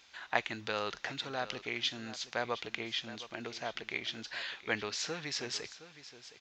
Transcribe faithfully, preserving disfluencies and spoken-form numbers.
I can build console applications, web applications, Windows applications, Windows services,